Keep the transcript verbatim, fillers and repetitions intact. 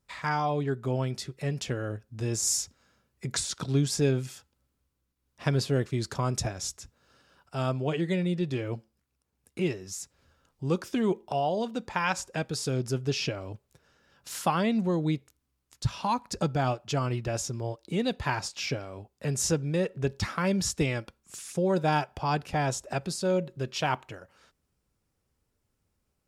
how you're going to enter this exclusive Hemispheric Views contest, um, what you're going to need to do is look through all of the past episodes of the show, find where we talked about Johnny Decimal in a past show, and submit the timestamp for that podcast episode, the chapter.